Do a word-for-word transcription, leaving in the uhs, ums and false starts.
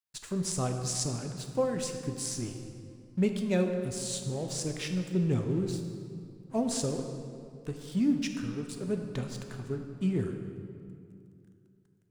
from side to side as far as he could see, making out a small section of the nose, also the huge curves of a dust-covered ear.